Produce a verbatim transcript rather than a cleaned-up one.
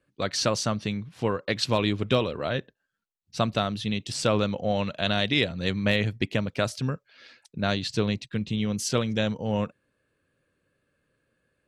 like sell something for X value of a dollar, right? Sometimes you need to sell them on an idea and they may have become a customer. Now you still need to continue on selling them on